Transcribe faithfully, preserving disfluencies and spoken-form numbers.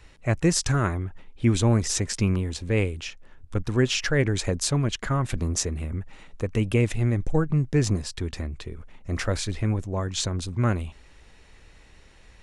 At this time, he was only sixteen years of age, but the rich traders had so much confidence in him that they gave him important business to attend to and trusted him with large sums of money.